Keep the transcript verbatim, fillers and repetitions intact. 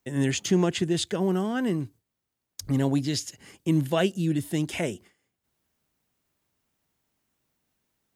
and there's too much of this going on. And, you know, we just invite you to think, hey,